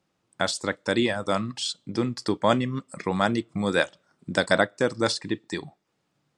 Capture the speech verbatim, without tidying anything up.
Es tractaria, doncs, d'un topònim romànic modern, de caràcter descriptiu.